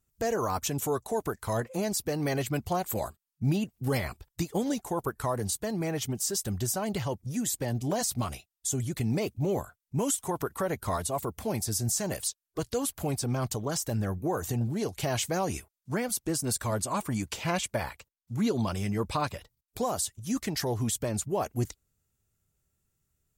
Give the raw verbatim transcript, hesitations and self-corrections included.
better option for a corporate card and spend management platform. Meet Ramp, the only corporate card and spend management system designed to help you spend less money so you can make more. Most corporate credit cards offer points as incentives, but those points amount to less than their worth in real cash value. Ramp's business cards offer you cash back, real money in your pocket. Plus, you control who spends what with